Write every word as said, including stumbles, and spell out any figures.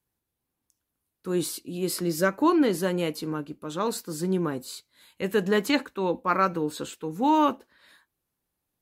То есть, если законное занятие магии, пожалуйста, занимайтесь. Это для тех, кто порадовался, что вот,